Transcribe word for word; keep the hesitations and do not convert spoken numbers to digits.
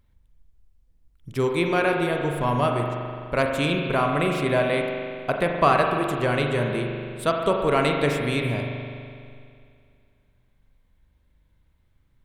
ਜੋਗੀਮਾਰਾ ਦੀਆਂ ਗੁਫਾਵਾਂ ਵਿੱਚ ਪ੍ਰਾਚੀਨ ਬ੍ਰਾਹਮਣੀ ਸ਼ਿਲਾਲੇਖ ਅਤੇ ਭਾਰਤ ਵਿੱਚ ਜਾਣੀ ਜਾਂਦੀ ਸਭ ਤੋਂ ਪੁਰਾਣੀ ਤਸ਼ਵੀਰ ਹੈ।